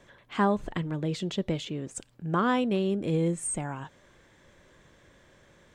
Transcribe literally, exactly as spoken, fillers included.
health and relationship issues. My name is Sarah.